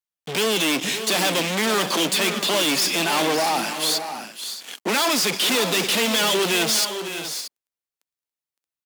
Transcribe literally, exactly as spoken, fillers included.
ability to have a miracle take place in our lives. When I was a kid, they came out with this